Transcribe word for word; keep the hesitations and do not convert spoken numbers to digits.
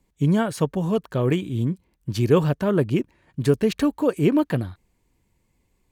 ᱤᱧᱟᱹᱜ ᱥᱚᱯᱚᱦᱚᱫ ᱠᱟᱹᱣᱰᱤ ᱤᱧ ᱡᱤᱨᱟᱹᱣ ᱦᱟᱛᱟᱣ ᱞᱟᱹᱜᱤᱫ ᱡᱚᱛᱷᱮᱥᱴᱚ ᱠᱚ ᱮᱢ ᱟᱠᱟᱱᱟ ᱾